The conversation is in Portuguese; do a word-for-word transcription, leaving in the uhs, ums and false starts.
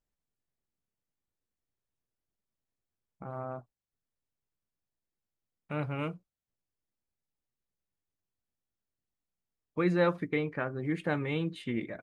Ah, uhum. Pois é, eu fiquei em casa justamente.